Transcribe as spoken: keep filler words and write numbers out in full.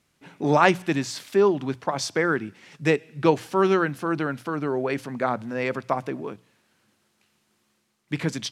life that is filled with prosperity that go further and further and further away from God than they ever thought they would. Because it's